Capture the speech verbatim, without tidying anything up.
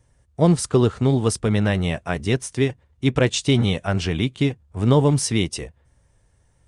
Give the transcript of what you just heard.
Он всколыхнул воспоминания о детстве и прочтении Анжелики в новом свете.